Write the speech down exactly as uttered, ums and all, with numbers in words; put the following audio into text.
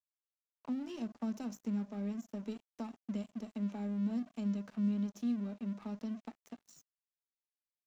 Only a quarter of Singaporeans surveyed thought that the environment and the community were important factors.